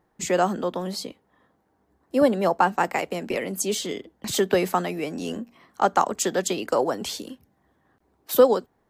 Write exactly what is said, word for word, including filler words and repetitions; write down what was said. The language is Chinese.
学到很多东西，因为你没有办法改变别人，即使是对方的原因而导致的这一个问题。所以我